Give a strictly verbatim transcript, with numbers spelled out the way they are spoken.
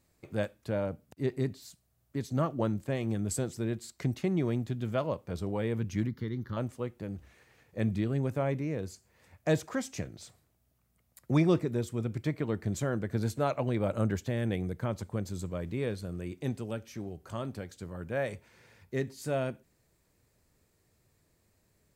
that uh, it, it's it's not one thing in the sense that it's continuing to develop as a way of adjudicating conflict and and dealing with ideas. As Christians, we look at this with a particular concern because it's not only about understanding the consequences of ideas and the intellectual context of our day. It's uh,